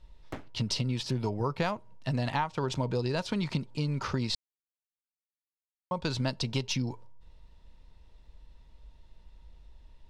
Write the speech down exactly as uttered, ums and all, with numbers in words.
continues through the workout. And then afterwards mobility, that's when you can increase. Warm-up is meant to get you